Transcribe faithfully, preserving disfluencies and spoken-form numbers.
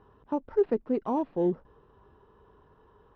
How perfectly awful.